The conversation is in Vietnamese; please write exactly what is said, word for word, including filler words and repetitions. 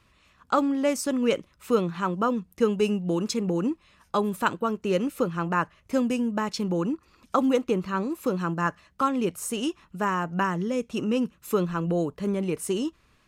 Ông Lê Xuân Nguyện, phường Hàng Bông, thương binh bốn trên bốn. Ông Phạm Quang Tiến, phường Hàng Bạc, thương binh ba trên bốn. Ông Nguyễn Tiến Thắng, phường Hàng Bạc, con liệt sĩ và bà Lê Thị Minh, phường Hàng Bồ, thân nhân liệt sĩ.